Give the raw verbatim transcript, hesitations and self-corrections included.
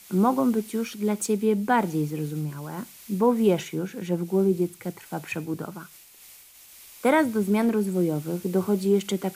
mogą być już dla Ciebie bardziej zrozumiałe, bo wiesz już, że w głowie dziecka trwa przebudowa. Teraz do zmian rozwojowych dochodzi jeszcze taka